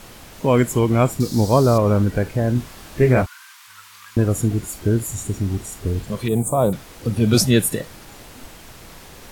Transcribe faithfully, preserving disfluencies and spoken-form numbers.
vorgezogen hast mit dem Roller oder mit der Can. Digga. Nee, das ist ein gutes Bild, ist das ein gutes Bild. Auf jeden Fall. Und wir müssen jetzt